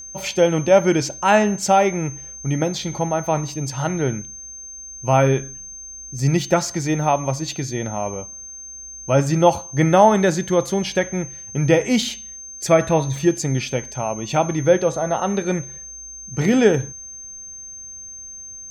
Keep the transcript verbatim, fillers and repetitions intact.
aufstellen und der würde es allen zeigen und die Menschen kommen einfach nicht ins Handeln, weil sie nicht das gesehen haben, was ich gesehen habe. Weil sie noch genau in der Situation stecken, in der ich zwanzig vierzehn gesteckt habe. Ich habe die Welt aus einer anderen Brille